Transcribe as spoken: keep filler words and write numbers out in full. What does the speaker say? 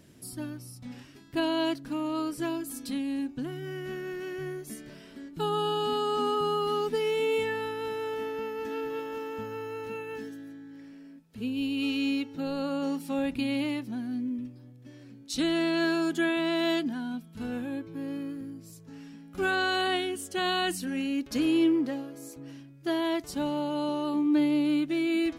God calls us to bless all the earth. People forgiven, children of purpose. Christ has redeemed us, that all may be